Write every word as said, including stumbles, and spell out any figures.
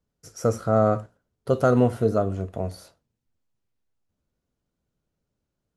Ça sera totalement faisable, je pense.